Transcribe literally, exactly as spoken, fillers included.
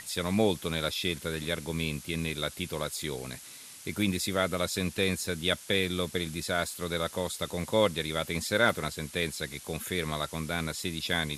siano molto nella scelta degli argomenti e nella titolazione. E quindi si va dalla sentenza di appello per il disastro della Costa Concordia, arrivata in serata, una sentenza che conferma la condanna a sedici anni